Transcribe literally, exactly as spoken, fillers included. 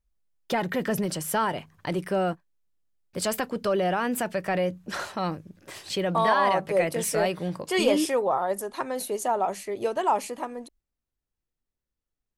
chiar cred că sunt necesare. Adică, deci asta cu toleranța pe care și răbdarea oh, pe care trebuie să o ai cu un copil. 这也是我儿子他们学校老师有的老师他们